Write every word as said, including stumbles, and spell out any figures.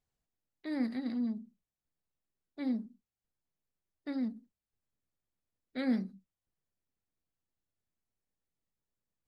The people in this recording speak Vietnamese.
Ừ. Ừ. Ừ. Ừ. Ừ. Ừ.